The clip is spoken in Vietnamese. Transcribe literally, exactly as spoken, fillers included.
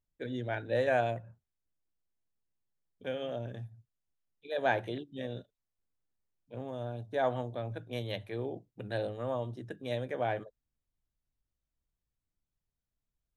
Kiểu gì mà để, ờ đúng rồi, những cái bài, kiểu như đúng rồi, chứ ông hông còn thích nghe nhạc, kiểu, bình thường, đúng hông? Chỉ thích nghe mấy cái bài mà